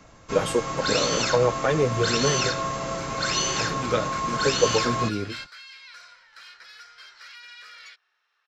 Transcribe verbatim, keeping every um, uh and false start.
nggak support ya, ngapa-ngapain ya biarin aja. Aku juga, aku juga bosan sendiri.